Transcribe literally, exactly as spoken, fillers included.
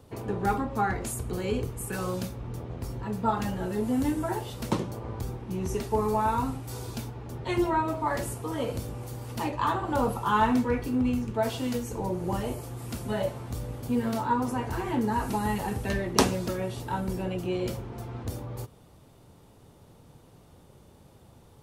The rubber part is split, so I bought another Denman brush, used it for a while, and the rubber part split. Like, I don't know if I'm breaking these brushes or what, but you know, I was like, I am not buying a third Denman brush. I'm gonna get